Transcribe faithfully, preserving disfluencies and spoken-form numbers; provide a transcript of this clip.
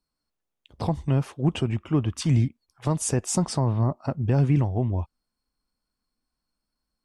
trente-neuf route du Clos de Tilly, vingt-sept, cinq cent vingt à Berville-en-Roumois